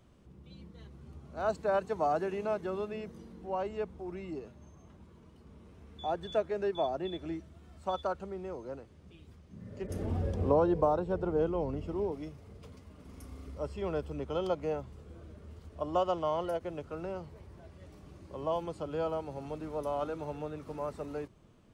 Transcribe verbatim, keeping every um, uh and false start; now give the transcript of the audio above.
इस टायर च वाह जी ना जदों की पवाई है पूरी है अज तक इहदी वाह नहीं निकली सत्त अठ महीने हो गए ने। लो जी बारिश इधर वेख लो होनी शुरू हो गई असी हुण इत्थों निकलन लगे हाँ अल्लाह का नाम लैके निकलने अल्लाह मसल्ले अला मुहम्मद व अला आले मुहम्मद कमा सल्ले।